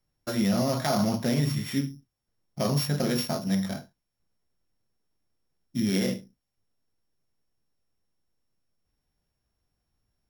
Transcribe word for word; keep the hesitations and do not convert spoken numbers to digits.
avião, cara, montanha exige para não ser atravessado, né, cara? E é,